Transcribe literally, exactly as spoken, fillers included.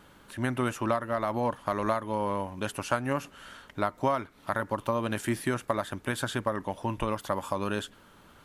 Cimiento de su larga labor a lo largo de estos años, la cual ha reportado beneficios para las empresas y para el conjunto de los trabajadores